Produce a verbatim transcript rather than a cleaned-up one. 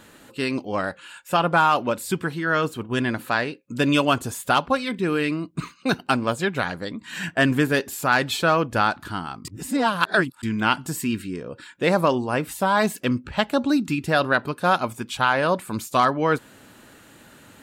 or thought about what superheroes would win in a fight, then you'll want to stop what you're doing, unless you're driving, and visit sideshow dot com. Do not deceive you. They have a life-size, impeccably detailed replica of the child from Star Wars